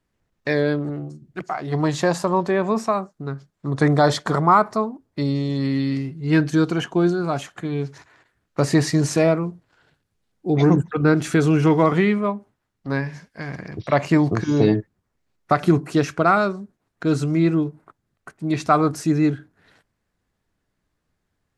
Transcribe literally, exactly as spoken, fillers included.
Hum, epá, e o Manchester não tem avançado, né? Não tem gajos que rematam e, e entre outras coisas, acho que, para ser sincero, o Bruno Fernandes fez um jogo horrível, né? Eh, para aquilo que, Sim. para aquilo que é esperado. Casemiro, que tinha estado a decidir